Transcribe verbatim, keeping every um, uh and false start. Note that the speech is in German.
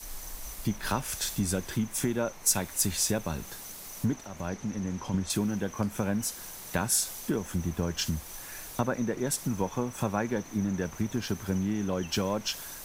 Die Kraft dieser Triebfeder zeigt sich sehr bald. Mitarbeiten in den Kommissionen der Konferenz, das dürfen die Deutschen. Aber in der ersten Woche verweigert ihnen der britische Premier Lloyd George